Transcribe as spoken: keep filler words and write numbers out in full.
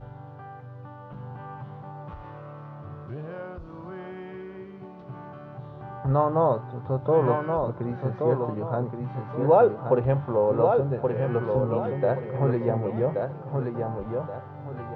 No, no, todo, todo lo, no, lo que dice es cierto, Johan. Igual, por ejemplo, la opción de, por ejemplo, la opción de militar, ¿cómo le llamo yo? ¿Cómo le llamo yo?